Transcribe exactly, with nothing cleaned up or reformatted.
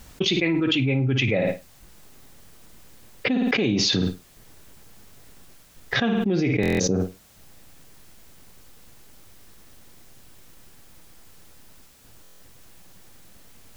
Gucci Gang, Gucci Gang, Gucci Gang. Que, que é isso? Que música é essa?